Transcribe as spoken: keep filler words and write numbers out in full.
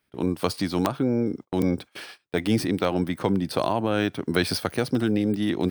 und was die so machen. Und da ging es eben darum, wie kommen die zur Arbeit, welches Verkehrsmittel nehmen die und